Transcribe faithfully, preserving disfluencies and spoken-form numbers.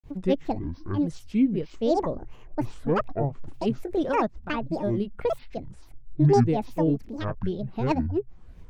ridiculous, and mischievous fable was swept off the face of the earth by the early Christians. May their souls be happy in heaven.